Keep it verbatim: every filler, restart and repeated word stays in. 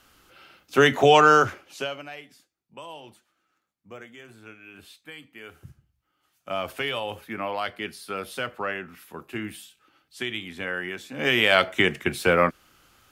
three quarter, seven eighths bolts, but it gives it a distinctive uh, feel, you know, like it's uh, separated for two seating areas. Yeah, a kid could sit on.